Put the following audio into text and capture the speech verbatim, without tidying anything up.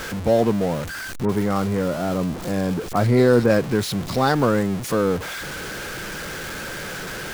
Baltimore. Moving on here, Adam, and I hear that there's some clamoring for